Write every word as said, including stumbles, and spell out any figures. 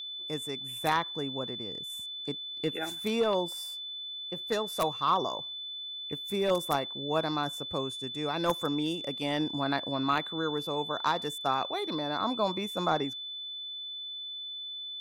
is exactly what it is. It it yeah. feels it feels so hollow. It feels like, what am I supposed to do? I know for me, again, when I when my career was over, I just thought, wait a minute, I'm going to be somebody's